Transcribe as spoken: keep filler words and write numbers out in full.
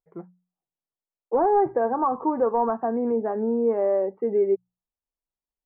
là. Ouais, ouais, c'était vraiment cool de voir ma famille, mes amis, euh, tu sais, des, des